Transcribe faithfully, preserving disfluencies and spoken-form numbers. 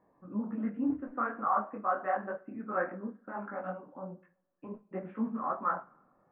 Mobile Dienste sollten ausgebaut werden, dass sie überall genutzt werden können und in dem Stundenausmaß,